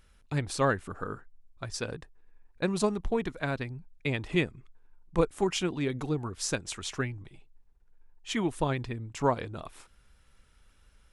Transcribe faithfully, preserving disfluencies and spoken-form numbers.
"I am sorry for her," I said, and was on the point of adding, "and him," but fortunately a glimmer of sense restrained me. "She will find him dry enough."